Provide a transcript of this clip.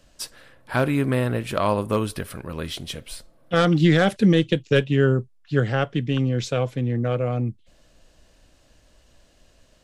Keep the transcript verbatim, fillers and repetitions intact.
How do you manage all of those different relationships? Um, you have to make it that you're you're happy being yourself and you're not on